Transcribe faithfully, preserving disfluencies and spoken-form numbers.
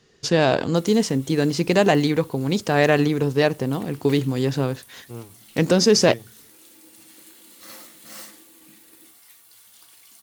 O sea, no tiene sentido, ni siquiera eran libros comunistas, eran libros de arte, ¿no? El cubismo, ya sabes. Mm, Entonces, eh, sí.